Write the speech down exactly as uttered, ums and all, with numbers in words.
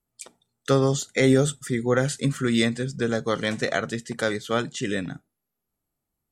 Todos ellos figuras influyentes de la corriente artística visual chilena.